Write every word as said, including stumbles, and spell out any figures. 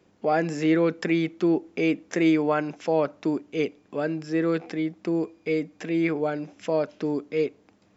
one zero three two eight three one four two eight one zero three two eight three one four two eight